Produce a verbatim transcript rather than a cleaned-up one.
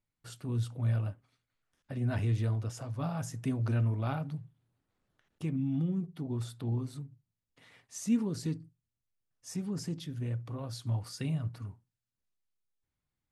gostoso com ela ali na região da Savassi, tem o granulado, que é muito gostoso. Se você, se você estiver próximo ao centro,